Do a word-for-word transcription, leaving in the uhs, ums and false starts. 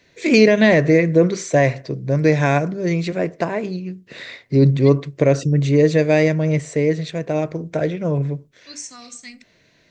Vira, né? De- Dando certo, dando errado, a gente vai estar aí. E o de outro próximo dia já vai amanhecer, a gente vai estar lá pra lutar de novo. O sol sempre.